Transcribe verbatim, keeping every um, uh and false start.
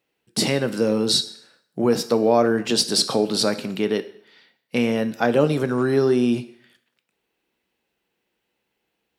ten of those with the water just as cold as I can get it. And I don't even really